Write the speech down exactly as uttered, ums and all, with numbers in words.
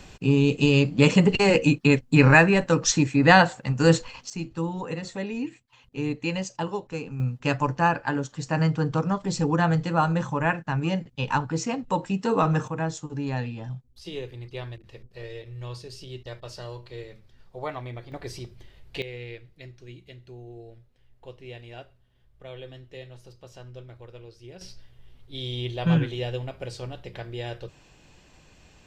Y, y- y hay gente que i- i- irradia toxicidad. Entonces, si tú eres feliz, eh, tienes algo que, mm, que aportar a los que están en tu entorno que seguramente va a mejorar también, eh, aunque sea un poquito, va a mejorar su día a día. Sí, definitivamente. Eh, no sé si te ha pasado que, o bueno, me imagino que sí, que en tu, di- en tu cotidianidad probablemente no estás pasando el mejor de los días y la Mm. amabilidad de una persona te cambia totalmente.